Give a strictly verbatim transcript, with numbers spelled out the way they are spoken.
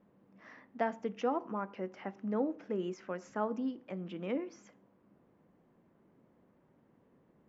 Does the job market have no place for Saudi engineers?